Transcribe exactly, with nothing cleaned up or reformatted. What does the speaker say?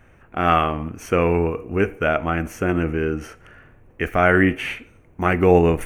Um, so with that, my incentive is if I reach my goal of